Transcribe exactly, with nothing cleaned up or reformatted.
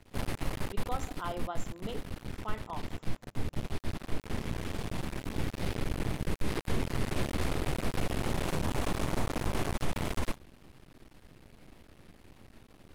because I was made fun of.